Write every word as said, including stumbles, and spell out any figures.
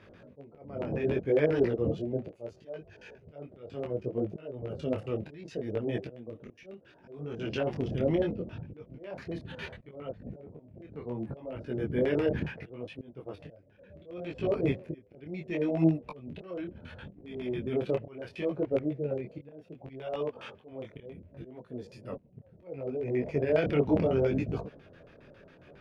con cámaras de L P R y reconocimiento facial, tanto en la zona metropolitana como en la zona fronteriza, que también están en construcción, algunos ya en funcionamiento, los peajes que van a estar completos con cámaras L P R, reconocimiento facial. Todo eso este, permite un control de, de nuestra población que permite una vigilancia y cuidado como el que creemos que necesitamos. Bueno, en general preocupan los delitos